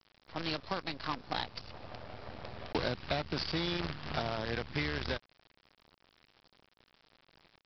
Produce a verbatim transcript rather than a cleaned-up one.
from the apartment complex. At, at the scene, uh, it appears that